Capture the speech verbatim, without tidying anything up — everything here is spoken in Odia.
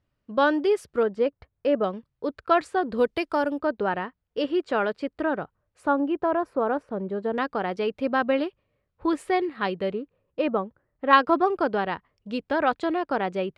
ବନ୍ଦିଶ୍ ପ୍ରୋଜେକ୍ଟ ଏବଂ ଉତ୍କର୍ଷ ଧୋଟେକର୍‌ଙ୍କ ଦ୍ୱାରା ଏହି ଚଳଚ୍ଚିତ୍ରର ସଙ୍ଗୀତର ସ୍ୱର ସଂଯୋଜନା କରାଯାଇଥିବା ବେଳେ ହୁସେନ୍ ହାଇଦରୀ ଏବଂ ରାଘବଙ୍କ ଦ୍ୱାରା ଗୀତ ରଚନା କରାଯାଇଥିଲା ।